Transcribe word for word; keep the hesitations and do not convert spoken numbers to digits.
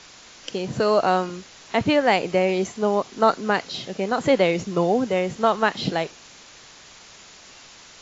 Okay, so um, I feel like there is no not much. Okay, not say there is no, there is not much like